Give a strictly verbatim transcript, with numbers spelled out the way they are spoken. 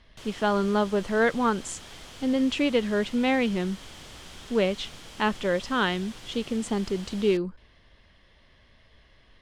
He fell in love with her at once, and entreated her to marry him, which, after a time, she consented to do.